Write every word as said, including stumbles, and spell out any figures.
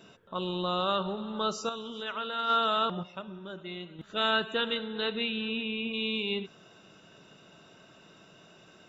اللهم صل على محمد خاتم النبيين